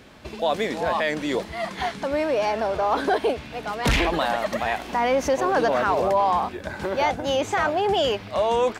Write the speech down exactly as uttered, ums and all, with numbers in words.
哇 ，Mimi 真係輕啲喎。Mimi 輕好多。你講咩啊？唔係啊，唔係啊。但係你要小心佢個頭喎。一二三 ，Mimi。O